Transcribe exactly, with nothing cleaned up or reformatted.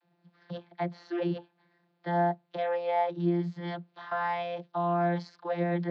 and three. The area is pi r squared.